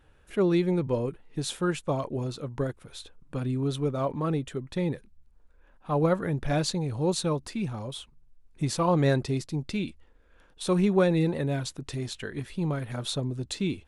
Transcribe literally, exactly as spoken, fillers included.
After leaving the boat, his first thought was of breakfast, but he was without money to obtain it. However, in passing a wholesale tea house, he saw a man tasting tea. So he went in and asked the taster if he might have some of the tea.